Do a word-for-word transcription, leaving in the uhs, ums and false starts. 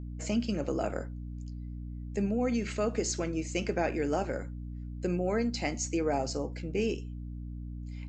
thinking of a lover. The more you focus when you think about your lover, the more intense the arousal can be.